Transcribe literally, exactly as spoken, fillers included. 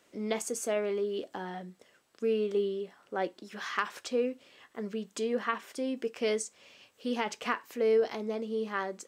necessarily um, really like you have to, and we do have to, because he had cat flu and then he had